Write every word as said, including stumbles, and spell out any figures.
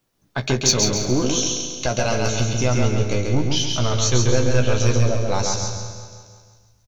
Aquest segon curs quedaran definitivament decaiguts en el seu dret de reserva de plaça.